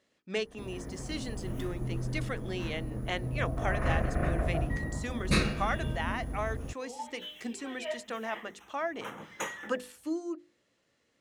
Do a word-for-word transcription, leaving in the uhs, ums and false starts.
making these decisions and doing things differently, and and you know, part of that is motivating consumers, and part of that are choices that consumers just don't have much part in. But food